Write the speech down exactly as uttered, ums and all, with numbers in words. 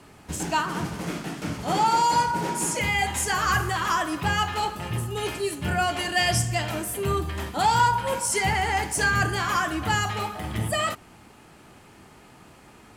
Obcie czarna libapo, zmuknij z brody resztkę snu. Obudź się, czarna libapo.